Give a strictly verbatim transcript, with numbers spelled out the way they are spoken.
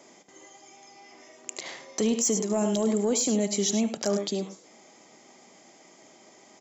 тридцать два ноль восемь натяжные потолки